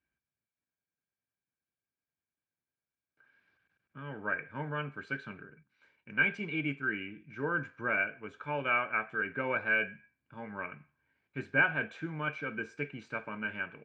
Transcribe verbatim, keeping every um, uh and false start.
All right, home run for six hundred. In nineteen eighty-three, George Brett was called out after a go-ahead home run. His bat had too much of the sticky stuff on the handle.